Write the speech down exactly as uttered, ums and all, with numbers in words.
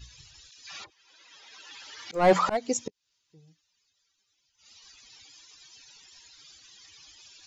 Лайфхаки с приветствием.